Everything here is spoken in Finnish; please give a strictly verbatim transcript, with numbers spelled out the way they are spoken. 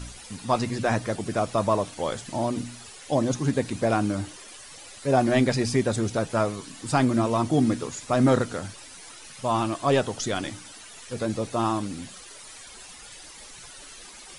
varsinkin sitä hetkeä, kun pitää ottaa valot pois. On, on joskus itsekin pelännyt, pelännyt, enkä siis siitä syystä, että sängyn alla on kummitus tai mörkö, vaan ajatuksiani. Joten tota,